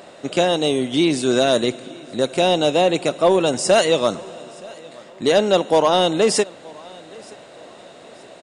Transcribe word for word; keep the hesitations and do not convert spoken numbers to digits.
إن كان يجيز ذلك لكان ذلك قولا سائغا، لأن القرآن ليس